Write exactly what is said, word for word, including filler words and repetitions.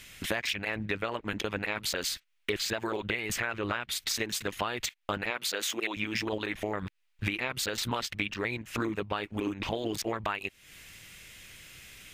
affection and development of an abscess. If several days have elapsed since the fight, an abscess will usually form. The abscess must be drained through the bite wound holes or by